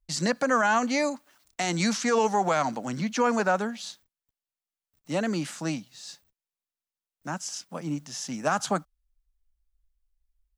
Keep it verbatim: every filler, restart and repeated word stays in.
He's nipping around you and you feel overwhelmed. But when you join with others, the enemy flees. That's what you need to see. That's what